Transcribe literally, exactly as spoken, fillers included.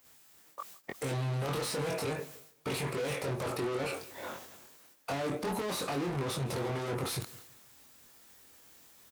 En otros semestres, por ejemplo este en particular, hay pocos alumnos, entre comillas, por sí.